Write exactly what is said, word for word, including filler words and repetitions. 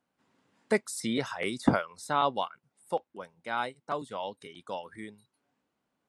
的士喺長沙灣福榮街兜咗幾個圈